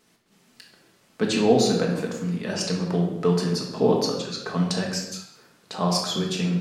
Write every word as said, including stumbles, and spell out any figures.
But you also benefit from the estimable built-in support such as context, task switching,